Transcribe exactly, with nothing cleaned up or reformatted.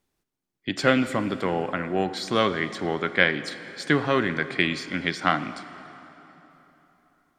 He turned from the door and walked slowly toward the gate, still holding the keys in his hand.